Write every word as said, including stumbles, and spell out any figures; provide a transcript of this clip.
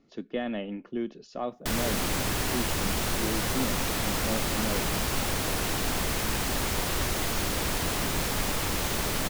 to Ghana include South American institutions, European and North American.